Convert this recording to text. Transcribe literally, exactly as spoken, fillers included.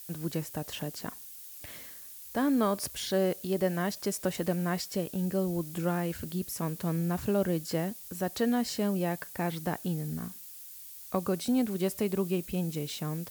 dwudziesta trzecia. Ta noc przy jedenaście sto siedemnaście Inglewood Drive, Gibsonton na Florydzie zaczyna się jak każda inna. O godzinie dwudziestej drugiej pięćdziesiąt